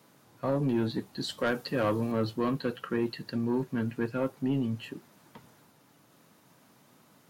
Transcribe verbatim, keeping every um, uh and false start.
Allmusic described the album as one that created a movement without meaning to.